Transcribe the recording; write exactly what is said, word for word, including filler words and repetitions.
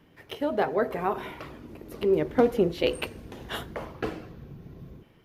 Killed that workout. Give me a protein shake.